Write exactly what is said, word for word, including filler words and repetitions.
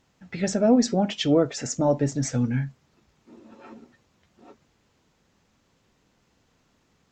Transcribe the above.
Because I've always wanted to work as a small business owner.